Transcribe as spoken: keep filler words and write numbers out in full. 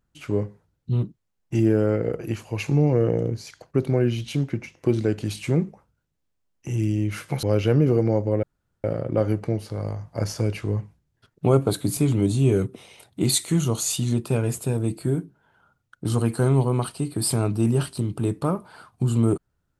tu vois. Mm. Et, euh, et franchement, euh, c'est complètement légitime que tu te poses la question. Et je pense qu'on ne va jamais vraiment avoir la, la- la réponse à, à ça, tu vois. Ouais, parce que tu sais, je me dis, euh, est-ce que, genre, si j'étais resté avec eux, j'aurais quand même remarqué que c'est un délire qui me plaît pas, ou je me